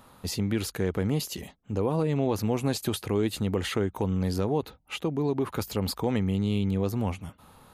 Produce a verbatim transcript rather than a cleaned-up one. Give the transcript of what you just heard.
Симбирское поместье давало ему возможность устроить небольшой конный завод, что было бы в Костромском имении невозможно.